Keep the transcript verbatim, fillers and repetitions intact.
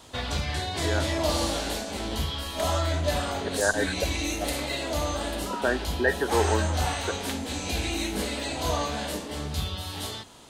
Ja. Ja, ich wahrscheinlich lächere und